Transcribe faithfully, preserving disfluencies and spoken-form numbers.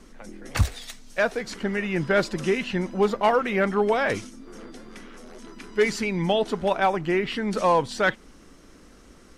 country. Ethics Committee investigation was already underway. Facing multiple allegations of sex